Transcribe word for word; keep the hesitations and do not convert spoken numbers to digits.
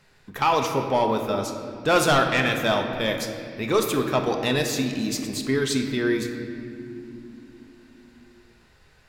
college football with us, does our N F L picks, and he goes through a couple N F C East conspiracy theories.